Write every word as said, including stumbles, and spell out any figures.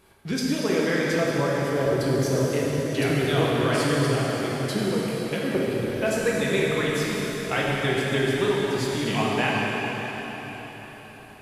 This feels like a very tough market for Apple to excel in. Yeah, no, right. Too, like, everybody can do it. That's the thing, they made a great speaker. I think there's, there's little dispute on that.